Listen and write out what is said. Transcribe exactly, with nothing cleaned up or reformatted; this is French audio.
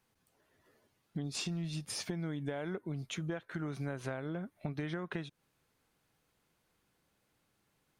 Une sinusite sphénoïdale ou une tuberculose nasale ont déjà occasionné